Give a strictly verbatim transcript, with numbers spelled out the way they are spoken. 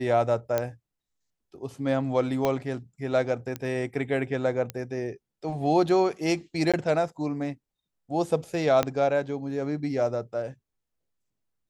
याद आता है। तो उसमें हम वॉलीबॉल खेल खेला करते थे, क्रिकेट खेला करते थे। तो वो जो एक पीरियड था ना स्कूल में, वो सबसे यादगार है, जो मुझे अभी भी याद आता है।